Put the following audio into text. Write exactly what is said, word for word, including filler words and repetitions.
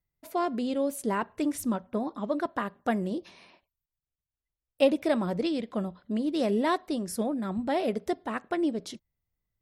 Sofa, பீரோ, slab things மட்டும் அவங்க back பண்ணி எடுக்கிற மாதிரி இருக்கணும். மீதி எல்லா திங்ஸும் நம்ம எடுத்து பேக் பண்ணி வச்சு